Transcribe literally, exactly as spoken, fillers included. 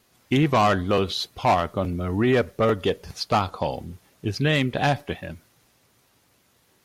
Ivar Los Park on Mariaberget, Stockholm is named after him.